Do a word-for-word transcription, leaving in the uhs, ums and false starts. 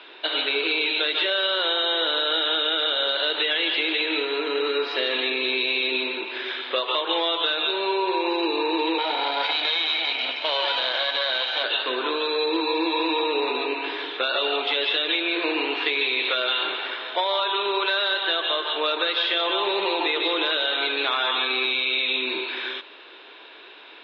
أهله فجاء بعجل سمين فقربه إليهم قال ألا تأكلون فأوجس منهم خيفة قالوا لا تخف وبشروه بغلام عليم